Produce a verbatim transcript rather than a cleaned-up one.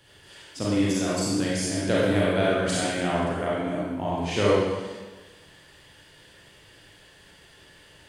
some of the ins and outs and things, and definitely have a better understanding now after having them on the show.